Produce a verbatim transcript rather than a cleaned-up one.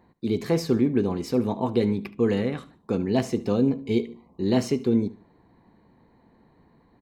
Il est très soluble dans les solvants organiques polaires comme l'acétone et l'acétonite.